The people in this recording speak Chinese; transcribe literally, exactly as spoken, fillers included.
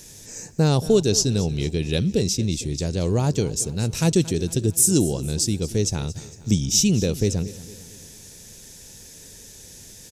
那或者是呢，我们有一个人本心理学家叫 Rogers， 那他就觉得这个自我呢是一个非常理性的、非常